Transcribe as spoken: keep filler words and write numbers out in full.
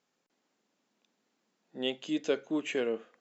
никита кучеров